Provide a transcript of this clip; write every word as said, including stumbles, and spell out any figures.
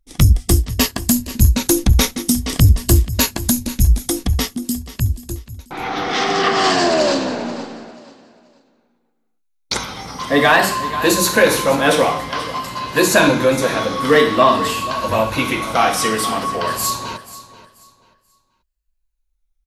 Hey guys, this is Chris from ASRock. This time we're going to have a great launch of our P fifty-five series motherboards.